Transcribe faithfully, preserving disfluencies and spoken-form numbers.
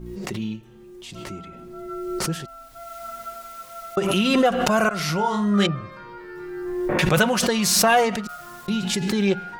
три, четыре. Слышите? Имя пораженный. Потому что Исайя пятьдесят три, четыре